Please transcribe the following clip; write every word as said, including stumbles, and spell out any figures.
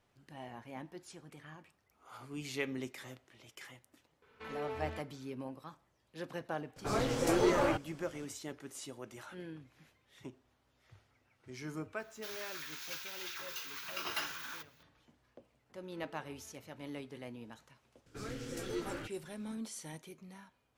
Beurre et un peu de sirop d'érable. Oh oui, j'aime les crêpes, les crêpes. Alors va t'habiller, mon grand. Je prépare le petit. Oui, avec du beurre et aussi un peu de sirop d'érable. Mm. Mais je veux pas de céréales, je préfère les crêpes. Les crêpes. Tommy n'a pas réussi à fermer l'œil de la nuit, Martha. Tu es vraiment une sainte, Edna.